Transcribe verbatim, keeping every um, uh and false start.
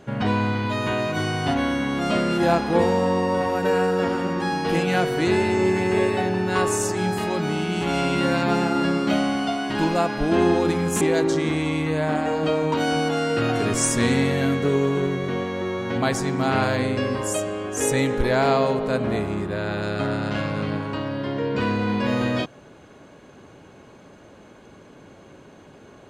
E agora quem a vê na sinfonia do labor em dia a dia, crescendo mais e mais, sempre altaneira.